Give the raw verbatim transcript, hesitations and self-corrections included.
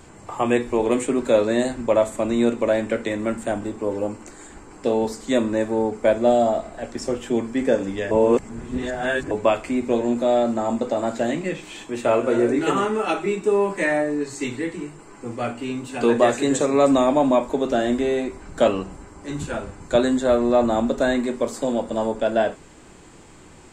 हम एक प्रोग्राम शुरू कर रहे हैं, बड़ा फनी और बड़ा एंटरटेनमेंट फैमिली प्रोग्राम। तो उसकी हमने वो पहला एपिसोड शूट भी कर लिया है और तो बाकी प्रोग्राम का नाम बताना चाहेंगे विशाल भैया? भी नाम अभी तो खैर सीक्रेट ही है, तो बाकी इंशाल्लाह तो बाकी इंशाल्लाह नाम हम आपको बताएंगे कल इंशाल्लाह कल इंशाल्लाह नाम बताएंगे। परसों हम अपना वो पहला